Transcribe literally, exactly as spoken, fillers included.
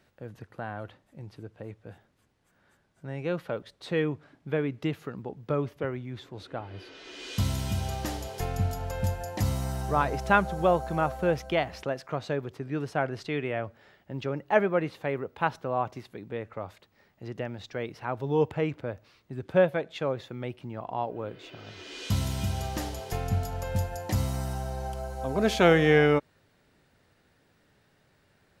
of the cloud into the paper. And there you go, folks. Two very different but both very useful skies. Right, it's time to welcome our first guest. Let's cross over to the other side of the studio and join everybody's favourite pastel artist, Vic Beercroft, as he demonstrates how velour paper is the perfect choice for making your artwork shine. I'm going to show you